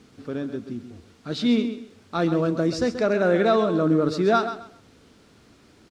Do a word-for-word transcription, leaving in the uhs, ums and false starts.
diferente tipo. Allí hay noventa y seis carreras de grado en la universidad